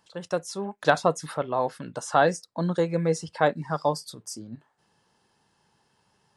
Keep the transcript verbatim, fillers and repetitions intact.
Strich dazu, glatter zu verlaufen, das heißt Unregelmäßigkeiten herauszuziehen.